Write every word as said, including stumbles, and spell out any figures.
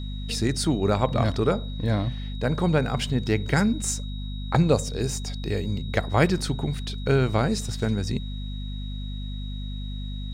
ich sehe zu oder habt acht, ja. oder? Ja. Dann kommt ein Abschnitt, der ganz anders ist, der in die weite Zukunft äh, weist. Das werden wir sehen.